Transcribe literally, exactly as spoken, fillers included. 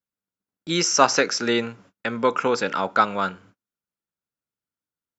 East Sussex Lane Amber Close and Hougang One